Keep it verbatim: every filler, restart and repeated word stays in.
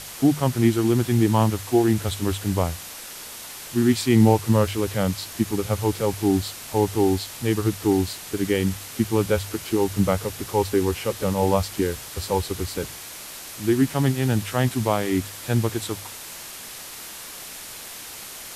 All companies are limiting the amount of chlorine customers can buy. We're seeing more commercial accounts, people that have hotel pools, hall pools, neighborhood pools, that again, people are desperate to open back up because they were shut down all last year, as also said. They were coming in and trying to buy eight, ten buckets of